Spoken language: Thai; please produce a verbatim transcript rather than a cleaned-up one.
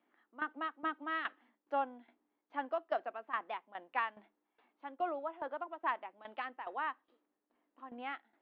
มากมากมากมากจนฉันก็เกือบจะประสาทแดกเหมือนกันฉันก็รู้ว่าเธอก็ต้องประสาทแดกเหมือนกันแต่ว่าตอนเนี้ย